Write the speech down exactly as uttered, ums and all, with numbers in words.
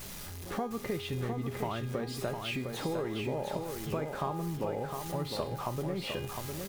Provocation may be defined by statutory law, by common law, or some combination.